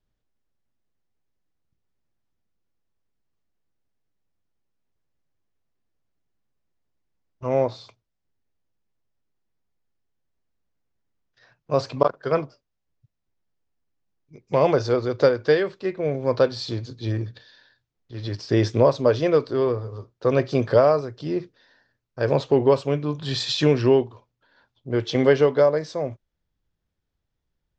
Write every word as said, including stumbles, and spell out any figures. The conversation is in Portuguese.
Nossa, nossa, que bacana. Não, mas eu, eu- até eu fiquei com vontade de, de, de, de ter isso. Nossa, imagina eu, eu estando aqui em casa, aqui. Aí vamos supor, eu gosto muito do- de assistir um jogo. Meu time vai jogar lá em São